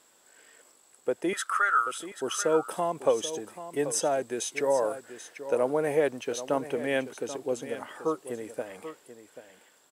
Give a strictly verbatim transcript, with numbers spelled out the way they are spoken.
But these critters, but these were, critters so composted were so composted inside this jar, inside this jar that I went ahead and just dumped them in because it wasn't going to hurt anything.